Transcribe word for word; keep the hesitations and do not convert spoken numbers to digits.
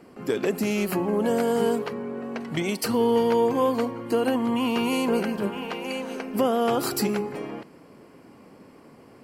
دل دیوونه بی تو داره میمیره وقتی